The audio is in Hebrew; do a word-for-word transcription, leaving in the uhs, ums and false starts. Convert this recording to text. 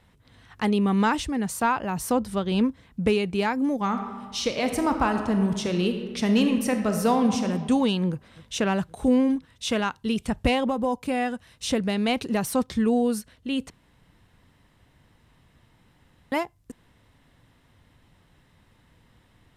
אני ממש מנסה לעשות דברים בידיעה גמורה שעצם הפעלתנות שלי, כשאני נמצאת בזון של הדוינג, של הלקום, של להתאפר בבוקר, של באמת לעשות לוז, להת...